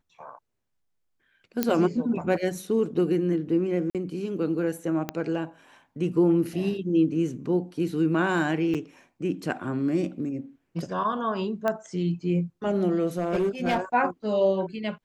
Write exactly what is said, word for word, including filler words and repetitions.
Lo so, ma Sì, mi pare assurdo che nel duemilaventicinque ancora stiamo a parlare di eh, confini, di sbocchi sui mari, di... cioè a me, mi... mi cioè, sono impazziti. ma non lo so, E io chi ne ha sarò... fatto, chi ne ha